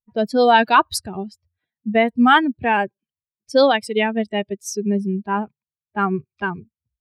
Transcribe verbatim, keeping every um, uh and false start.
to cilvēku apskaust. Bet, manuprāt, cilvēks ir jāvērtē pēc, nezinu, tā, tām, tām